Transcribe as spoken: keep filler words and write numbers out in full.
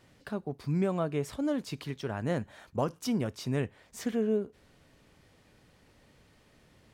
하고 분명하게 선을 지킬 줄 아는 멋진 여친을 스르르